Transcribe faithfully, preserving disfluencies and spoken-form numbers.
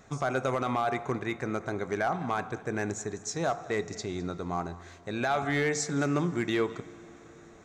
പലതവണ മാറിക്കൊണ്ടിരിക്കുന്ന തങ്കവില മാറ്റത്തിനനുസരിച്ച് അപ്ഡേറ്റ് ചെയ്യുന്നതുമാണ്. എല്ലാ വ്യൂവേഴ്സിൽ നിന്നും വീഡിയോ